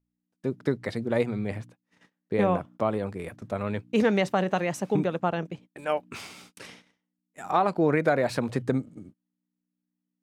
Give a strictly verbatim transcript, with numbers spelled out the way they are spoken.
Ty- tykkäsin kyllä ihmemiehestä pienellä paljonkin. Ja, tota, no niin. Ihmemies vai Ritariassa, kumpi oli parempi? No, alkuun Ritariassa, mutta sitten